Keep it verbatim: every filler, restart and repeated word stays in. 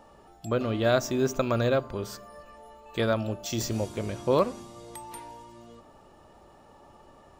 Bueno, ya así de esta manera pues queda muchísimo que mejor.